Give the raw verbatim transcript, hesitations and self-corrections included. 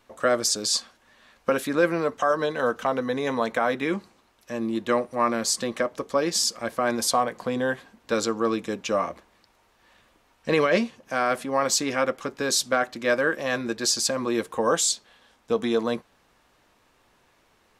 crevices. But if you live in an apartment or a condominium like I do, and you don't want to stink up the place, I find the Sonic Cleaner does a really good job. Anyway, uh, if you want to see how to put this back together, and the disassembly of course, there'll be a link